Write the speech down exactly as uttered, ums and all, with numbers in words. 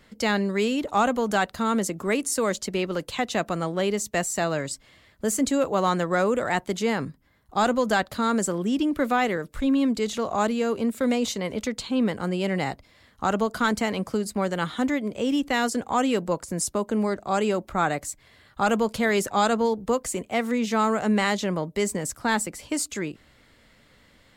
Sit down and read. Audible dot com is a great source to be able to catch up on the latest bestsellers. Listen to it while on the road or at the gym. Audible dot com is a leading provider of premium digital audio information and entertainment on the Internet. Audible content includes more than one hundred eighty thousand audiobooks and spoken word audio products. Audible carries Audible books in every genre imaginable: business, classics, history.